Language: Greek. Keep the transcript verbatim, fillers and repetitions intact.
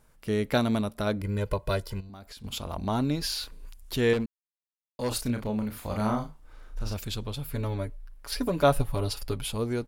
και κάναμε ένα tag, ναι παπάκι μου Μάξιμος Σαλαμάνης, και ως την επόμενη φορά θα σας αφήσω όπως αφήνω με σχεδόν κάθε φορά σε αυτό το επεισόδιο,